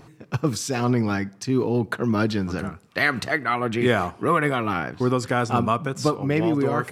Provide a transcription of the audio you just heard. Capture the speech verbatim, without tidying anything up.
of sounding like two old curmudgeons okay. and damn technology yeah. ruining our lives. We're those guys in um, the Muppets? But maybe Waldorf we are